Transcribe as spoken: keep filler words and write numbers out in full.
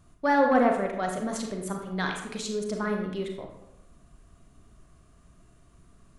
Well, whatever it was, it must have been something nice, because she was divinely beautiful.